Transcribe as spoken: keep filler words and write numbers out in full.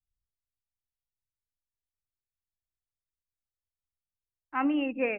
আমি এই যে